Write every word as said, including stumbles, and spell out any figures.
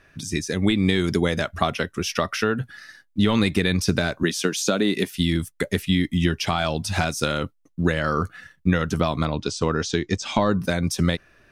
disease. And we knew the way that project was structured, you only get into that research study if you've if you your child has a rare neurodevelopmental disorder. So it's hard then to make